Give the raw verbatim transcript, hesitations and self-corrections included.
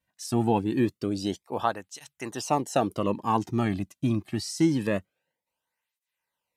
så var vi ute och gick och hade ett jätteintressant samtal om allt möjligt, inklusive